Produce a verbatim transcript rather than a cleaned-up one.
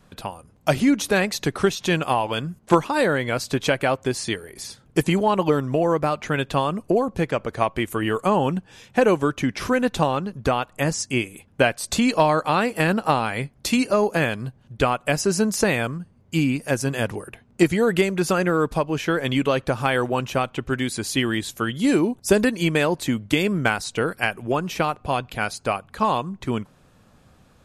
time. A huge thanks to Christian Allen for hiring us to check out this series. If you want to learn more about Triniton or pick up a copy for your own, head over to triniton dot s e. That's T R I N I T O N dot S as in Sam, E as in Edward. If you're a game designer or publisher and you'd like to hire One Shot to produce a series for you, send an email to gamemaster at one shot podcast dot com to